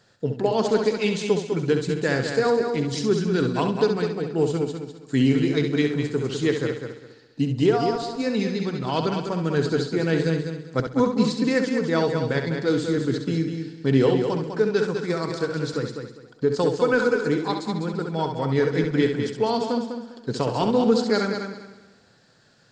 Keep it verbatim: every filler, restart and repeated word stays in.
om plaaslike enstofproduksie te herstel en sodoende langtermynoplossings vir hierdie uitbrekings te verseker. Die D A steun hierdie benadering van minister Steenhuisen, wat ook die streeksmodel van back and closure bestuur met die hulp van kundige veeartse insluit. Dit sal vinniger reaksie moontlik maak wanneer uitbrekings plaasvind, dit sal handel beskerm